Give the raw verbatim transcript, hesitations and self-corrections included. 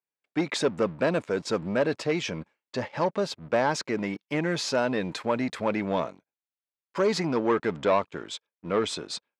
speaks of the benefits of meditation to help us bask in the inner sun in twenty twenty-one. Praising the work of doctors, nurses,